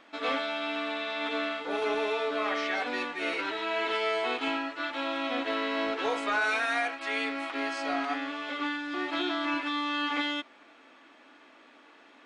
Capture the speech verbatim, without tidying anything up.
Oh, lascia bebê, vou farti fissar.